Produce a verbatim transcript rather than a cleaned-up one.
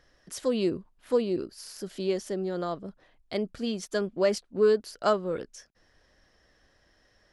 It's for you, for you, Sofia Semyonova, and please don't waste words over it.